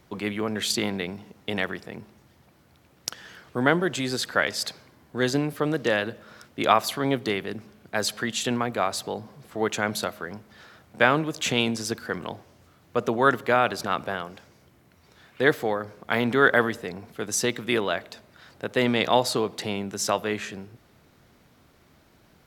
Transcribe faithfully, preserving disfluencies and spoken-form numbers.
will give you understanding in everything. Remember Jesus Christ, risen from the dead, the offspring of David, as preached in my gospel, for which I am suffering, bound with chains as a criminal, but the word of God is not bound. Therefore, I endure everything for the sake of the elect, that they may also obtain the salvation